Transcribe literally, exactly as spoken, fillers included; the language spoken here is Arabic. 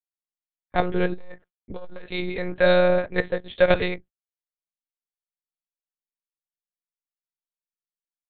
الحمد لله. بقول لك ايه، انت نفسك تشتغل ايه؟